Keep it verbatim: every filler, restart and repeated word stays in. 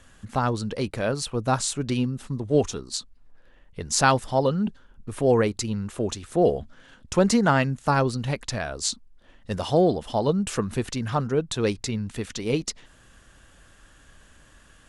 one thousand acres were thus redeemed from the waters. In South Holland, before eighteen forty-four, twenty-nine thousand hectares. In the whole of Holland from fifteen hundred to eighteen fifty-eight,